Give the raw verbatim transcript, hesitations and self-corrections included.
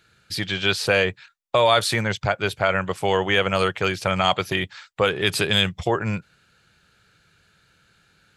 you to just say, oh, I've seen this, pat- this pattern before. We have another Achilles tendinopathy, but it's an important